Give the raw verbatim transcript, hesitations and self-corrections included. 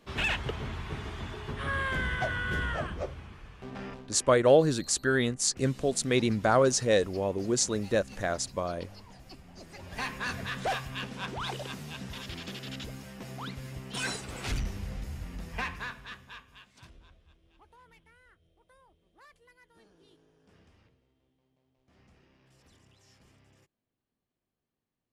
Despite all his experience, Impulse made him bow his head while the whistling death passed by.